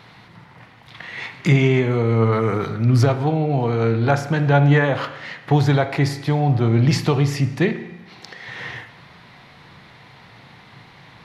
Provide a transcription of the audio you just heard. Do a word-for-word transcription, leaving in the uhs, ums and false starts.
Et euh, nous avons, euh, la semaine dernière, posé la question de l'historicité.